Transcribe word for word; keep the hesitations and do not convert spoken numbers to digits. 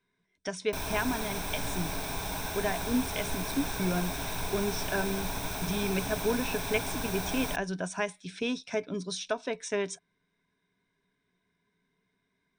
dass wir permanent essen oder uns Essen zuführen und, ähm, die metabolische Flexibilität, also das heißt die Fähigkeit unseres Stoffwechsels